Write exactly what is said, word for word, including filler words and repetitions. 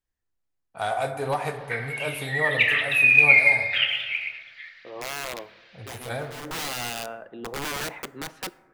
ادي الواحد مية الف جنيه ولا ميتين الف جنيه وانا قاعد. اه انت يعني فاهم. هو اللي هو واحد مثلا